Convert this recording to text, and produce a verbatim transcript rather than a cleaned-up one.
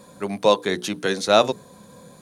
un po' che ci pensavo.